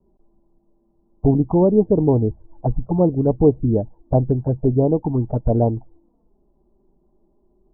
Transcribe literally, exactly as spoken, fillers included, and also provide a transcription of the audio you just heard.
Publicó varios sermones, así como alguna poesía, tanto en castellano como en catalán.